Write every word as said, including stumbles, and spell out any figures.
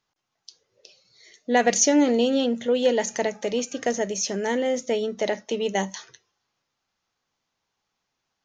La versión en línea incluye las características adicionales de interactividad.